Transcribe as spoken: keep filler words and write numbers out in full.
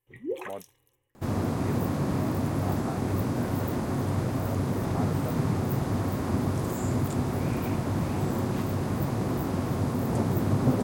बहुत